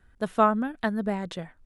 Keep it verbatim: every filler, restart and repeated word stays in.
The Farmer and the Badger.